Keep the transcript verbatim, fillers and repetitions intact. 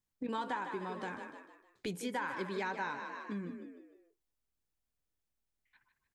比猫大，比猫大，比鸡大，也比鸭大。嗯，